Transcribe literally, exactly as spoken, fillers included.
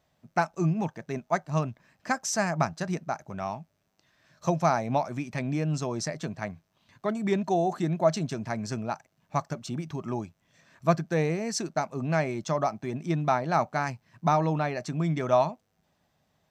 tạm ứng một cái tên oách hơn, khác xa bản chất hiện tại của nó. Không phải mọi vị thành niên rồi sẽ trưởng thành. Có những biến cố khiến quá trình trưởng thành dừng lại hoặc thậm chí bị thụt lùi. Và thực tế, sự tạm ứng này cho đoạn tuyến Yên Bái-Lào Cai bao lâu nay đã chứng minh điều đó.